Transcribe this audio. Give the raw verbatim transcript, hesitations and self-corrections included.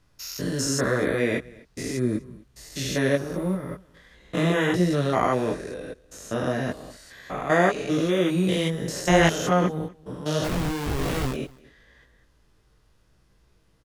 Sorry to share and love that I in trouble.